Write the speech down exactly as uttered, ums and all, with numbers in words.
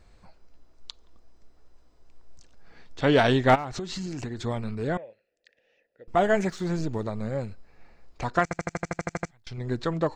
저희 아이가 소시지를 되게 좋아하는데요. 그 빨간색 소시지보다는 닭가슴살 주는 게 좀 더